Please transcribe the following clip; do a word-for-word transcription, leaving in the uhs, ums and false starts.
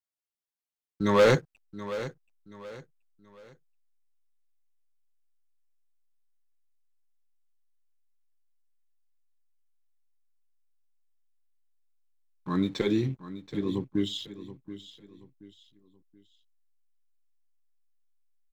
Ouais, ouais, ouais, ouais. En Italie, en Italie, en plus, en plus, en plus, en plus.